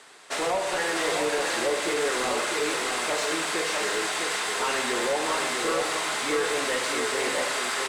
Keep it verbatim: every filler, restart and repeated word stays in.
twelve laminate units located around eight custom fixtures on a Euroma turf gear indexing table.